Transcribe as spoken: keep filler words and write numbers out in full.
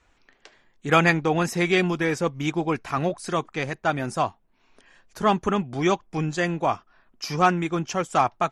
이런 행동은 세계 무대에서 미국을 당혹스럽게 했다면서 트럼프는 무역 분쟁과 주한미군 철수 압박